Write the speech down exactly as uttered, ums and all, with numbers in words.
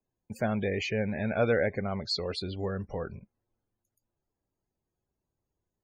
foundation and other economic sources were important.